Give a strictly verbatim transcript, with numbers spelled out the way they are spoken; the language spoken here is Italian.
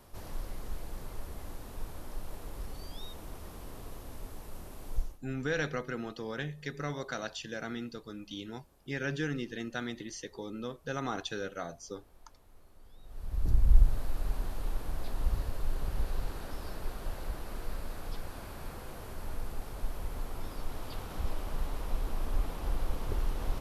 Un vero e proprio motore che provoca l'acceleramento continuo, in ragione di trenta metri al secondo, della marcia del razzo.